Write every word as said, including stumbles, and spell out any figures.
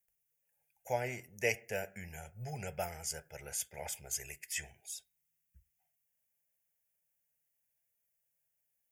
Quai detta üna buna basa per las prosmas elecziuns.